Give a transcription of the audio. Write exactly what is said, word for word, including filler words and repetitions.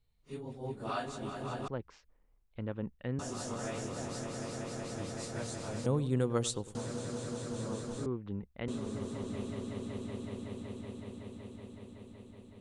Flicks, and of an no universal form proved in any